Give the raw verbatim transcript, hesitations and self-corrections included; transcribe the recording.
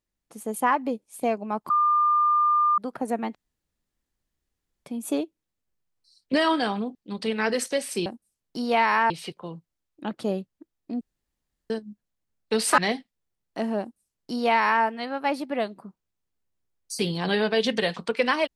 Você sabe se tem alguma coisa do casamento em si? Não, não, não, não tem nada E a. específico. Ok. Hum, Eu sei, né? Aham. E a noiva vai de branco. Sim, a noiva vai de branco, porque na